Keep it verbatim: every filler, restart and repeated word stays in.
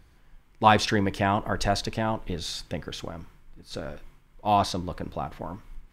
live stream account, our test account, is Thinkorswim. It's a awesome looking platform.